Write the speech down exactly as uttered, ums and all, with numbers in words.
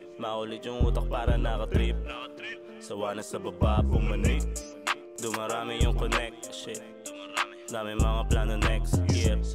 Makulit yung utak para nakatrip. Sawa na sa baba pumanik. Dumarami yung connect. Shit, dami mga plano next year.